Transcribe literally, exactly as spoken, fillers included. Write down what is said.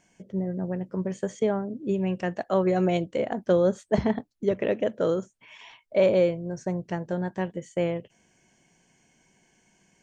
tener una buena conversación y me encanta, obviamente, a todos, yo creo que a todos eh, nos encanta un atardecer